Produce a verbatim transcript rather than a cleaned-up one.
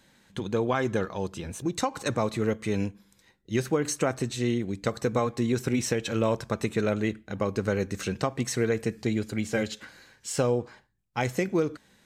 to the wider audience. We talked about European youth work strategy. We talked about the youth research a lot, particularly about the very different topics related to youth research. So I think we'll